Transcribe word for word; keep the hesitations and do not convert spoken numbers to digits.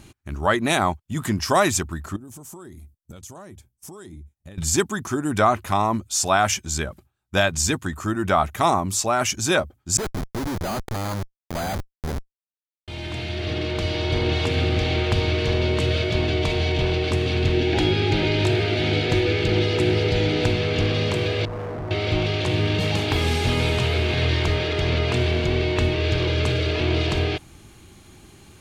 And right now, you can try ZipRecruiter for free. That's right, free at ZipRecruiter.com slash zip. That's ZipRecruiter.com slash zip. ZipRecruiter.com slash zip.